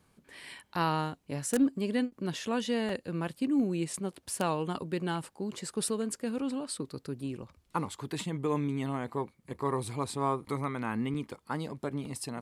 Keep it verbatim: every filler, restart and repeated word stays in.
A já jsem někde našla, že Martinů ji snad psal na objednávku Československého rozhlasu toto dílo. Ano, skutečně bylo míněno jako, jako rozhlasová, to znamená, není to ani operní inscenace,